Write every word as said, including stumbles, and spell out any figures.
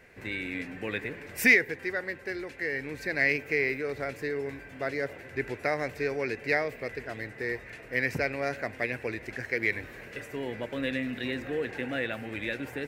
¿De boleteo? Sí, efectivamente es lo que denuncian ahí, que ellos han sido, varios diputados han sido boleteados prácticamente en estas nuevas campañas políticas que vienen. ¿Esto va a poner en riesgo el tema de la movilidad de ustedes?